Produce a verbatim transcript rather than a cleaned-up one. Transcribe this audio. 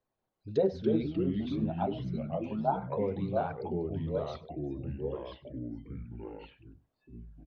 Deswegen müssen wir alles in Polarkoordinaten umrechnen.